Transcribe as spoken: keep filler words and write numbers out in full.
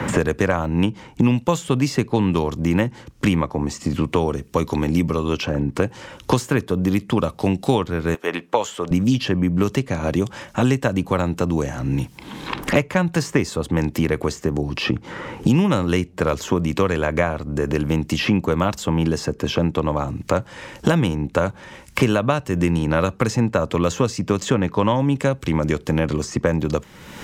per anni in un posto di second'ordine, prima come istitutore, poi come libero docente, costretto addirittura a concorrere per il posto di vice bibliotecario all'età di quarantadue anni. È Kant stesso a smentire queste voci. In una lettera al suo editore Lagarde del venticinque marzo millesettecentonovanta lamenta che l'abate Denin ha rappresentato la sua situazione economica prima di ottenere lo stipendio da